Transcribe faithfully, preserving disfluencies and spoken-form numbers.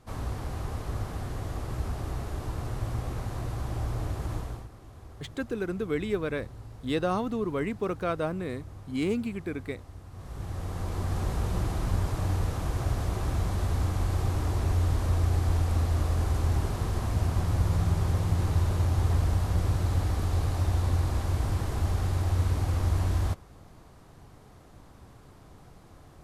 கஷ்டத்திலிருந்து வெளிய வர ஏதாவது ஒரு வழி பொறக்காதான்னு ஏங்கிக்கிட்டு இருக்கேன்.